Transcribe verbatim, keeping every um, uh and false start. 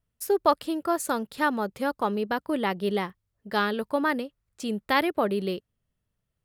ପଶୁପକ୍ଷୀଙ୍କ ସଂଖ୍ୟା ମଧ୍ୟ କମିବାକୁ ଲାଗିଲା, ଗାଁ ଲୋକମାନେ ଚିନ୍ତାରେ ପଡ଼ିଲେ ।